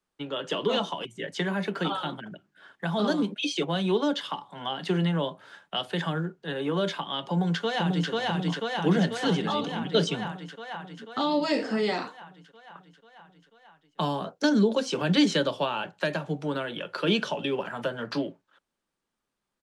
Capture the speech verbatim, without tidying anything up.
那个角度要好一些，其实还是可以看看的。然后，那你你喜欢游乐场啊，就是那种呃非常呃游乐场啊，碰碰车呀，这车呀，这车呀，不是很刺激的这种乐性。哦，我也可以啊。哦，那如果喜欢这些的话，在大瀑布那儿也可以考虑晚上在那儿住。